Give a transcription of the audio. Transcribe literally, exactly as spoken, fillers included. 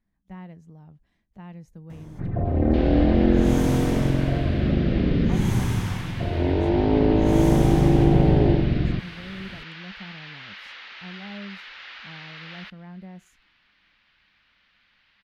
That is love. That is the way in which our lives, uh, the life around us.